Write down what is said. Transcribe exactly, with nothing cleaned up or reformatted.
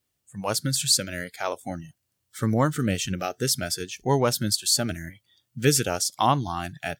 from Westminster Seminary, California. For more information about this message or Westminster Seminary, visit us online at